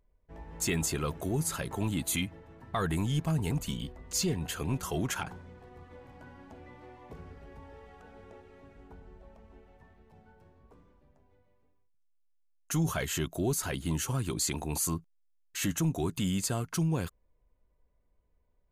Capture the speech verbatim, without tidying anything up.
建起了国彩工业区，二零一八年底建成投产。珠海市国彩印刷有限公司是中国第一家中外